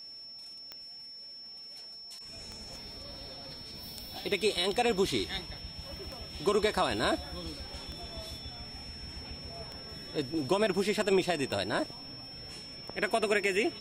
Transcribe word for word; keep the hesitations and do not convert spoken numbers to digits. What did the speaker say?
এটা কি অ্যাঙ্কারের ভুসি? গরুকে খাওয়ায় না? গমের ভুসির সাথে মিশাই দিতে হয় না? এটা কত করে কেজি?